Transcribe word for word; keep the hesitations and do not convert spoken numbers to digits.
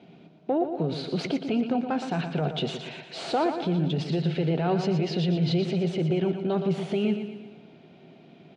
Poucos os que tentam passar trotes. Só aqui no Distrito Federal, os serviços de emergência receberam novecentos...